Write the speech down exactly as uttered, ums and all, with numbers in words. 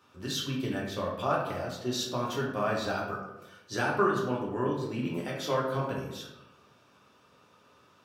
This Week in X R podcast is sponsored by Zappar. Zappar is one of the world's leading X R companies.